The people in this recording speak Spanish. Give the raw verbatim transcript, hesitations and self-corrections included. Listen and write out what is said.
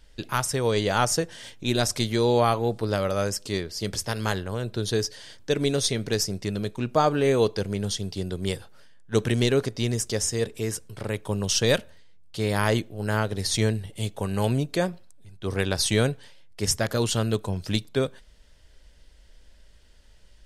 hace o ella hace, y las que yo hago, pues la verdad es que siempre están mal, ¿no? Entonces termino siempre sintiéndome culpable o termino sintiendo miedo. Lo primero que tienes que hacer es reconocer que hay una agresión económica en tu relación que está causando conflicto.